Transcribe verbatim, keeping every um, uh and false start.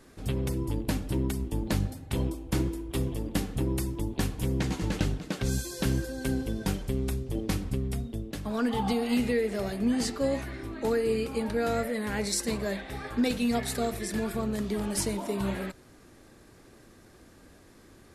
I wanted to do either the like musical or the improv, and I just think like making up stuff is more fun than doing the same thing over and over.